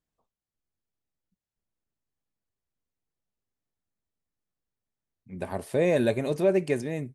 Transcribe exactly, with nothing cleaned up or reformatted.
ده حرفيا، لكن اوتوماتيك كسبان.